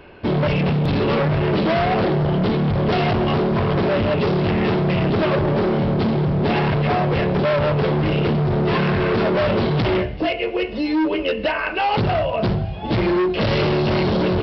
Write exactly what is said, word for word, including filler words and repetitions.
Take it with you when you die, no, Lord. You can't take it with